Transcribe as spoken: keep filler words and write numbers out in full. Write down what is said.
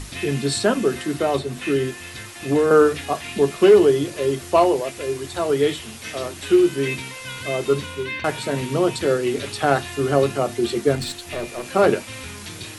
in December two thousand three were uh, were clearly a follow-up, a retaliation uh, to the, uh, the the Pakistani military attack through helicopters against uh, Al-Qaeda.